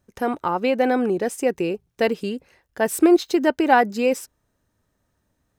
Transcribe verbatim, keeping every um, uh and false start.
कथम् आवेदनं निरस्यते तर्हि कस्मिँश्चिदपि राज्ये